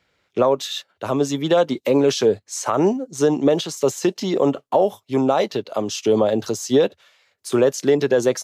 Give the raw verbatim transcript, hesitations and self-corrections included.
Laut, da haben wir sie wieder, die englische Sun, sind Manchester City und auch United am Stürmer interessiert. Zuletzt lehnte der